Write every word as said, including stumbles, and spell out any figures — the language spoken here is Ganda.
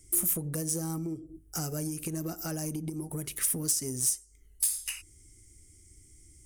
fufugazaamu abayeekera ba Allied Democratic Forces